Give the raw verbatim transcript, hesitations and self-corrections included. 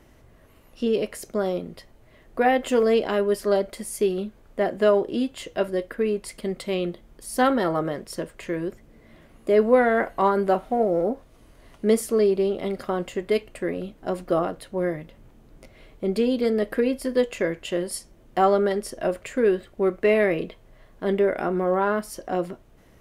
He explained, "Gradually I was led to see that though each of the creeds contained some elements of truth, they were, on the whole, misleading and contradictory of God's word. Indeed, in the creeds of the churches, elements of truth were buried under a morass of